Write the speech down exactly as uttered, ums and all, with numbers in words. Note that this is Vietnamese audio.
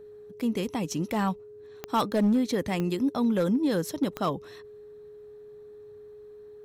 kinh tế tài chính cao. Họ gần như trở thành những ông lớn nhờ xuất nhập khẩu.